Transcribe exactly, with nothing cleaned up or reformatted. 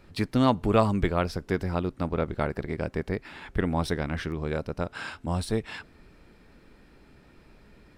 जितना बुरा हम बिगाड़ सकते थे हाल उतना बुरा बिगाड़ करके गाते थे। फिर मौत से गाना शुरू हो जाता था, मौत से